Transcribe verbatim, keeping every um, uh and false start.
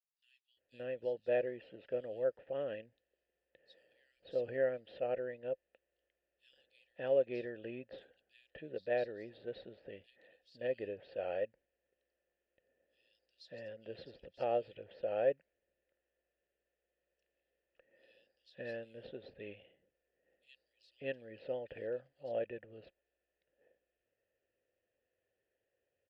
nine volt batteries is going to work fine. So here I'm soldering up alligator leads to the batteries. This is the negative side, and this is the positive side, and this is the end result here. All I did was